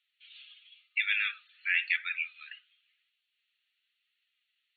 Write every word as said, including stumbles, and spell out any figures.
even a bank ever lower.